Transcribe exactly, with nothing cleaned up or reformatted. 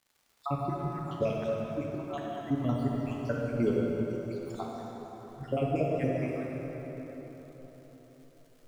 Aku juga itu masih masih belajar video. Belajar dari